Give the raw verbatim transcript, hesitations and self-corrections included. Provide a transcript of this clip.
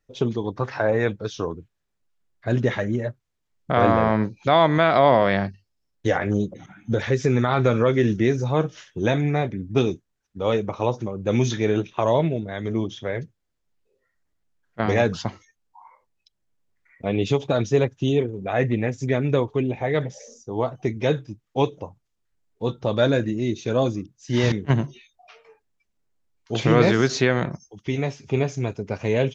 عشان ضغوطات حقيقية مبقاش راجل. هل دي حقيقة ولا لا؟ آم، نوعا ما اه يعني. يعني بحيث ان معدن الراجل بيظهر لما بيتضغط، اللي هو يبقى خلاص ما قداموش غير الحرام وما يعملوش، فاهم؟ فاهمك بجد. صح. يعني شفت امثله كتير، عادي ناس جامده وكل حاجه، بس وقت الجد قطه. قطه بلدي، ايه، شيرازي، سيامي. وفي شيرازي ناس وسيم. وفي ناس في ناس ما تتخيلش